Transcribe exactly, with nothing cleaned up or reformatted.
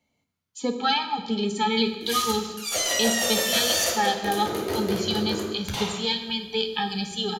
Se pueden utilizar electrodos especiales para trabajo en condiciones especialmente agresivas.